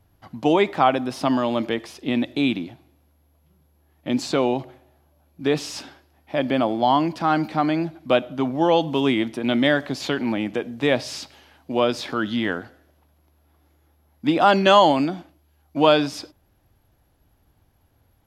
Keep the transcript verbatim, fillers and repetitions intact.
boycotted the Summer Olympics in eighty. And so this had been a long time coming, but the world believed, and America certainly, that this was her year. The unknown was